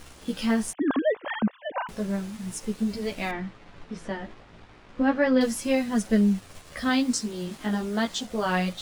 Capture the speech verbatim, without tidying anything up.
He cast the room, and speaking to the air, he said, "Whoever lives here has been kind to me, and I'm much obliged